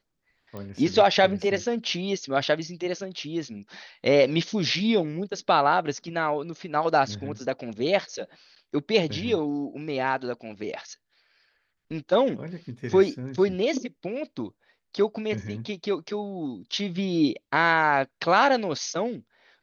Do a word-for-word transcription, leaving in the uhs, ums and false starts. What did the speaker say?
Isso eu Conhecimento achava conhecido. interessantíssimo, eu achava isso interessantíssimo. É, me fugiam muitas palavras que na- no final das Uhum, contas da conversa eu perdia uhum. o, o meado da conversa. Então, Olha que foi, foi interessante. nesse ponto que eu comecei, Uhum, que, que eu, que eu tive a clara noção